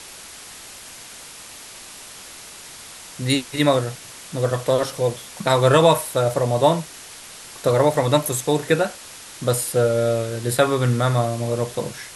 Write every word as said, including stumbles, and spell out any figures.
دي دي ما جر- ما جربتهاش خالص. كنت هجربها في في رمضان. كنت هجربها في رمضان في سحور كده، بس آه، لسبب ما ما ما جربتهاش.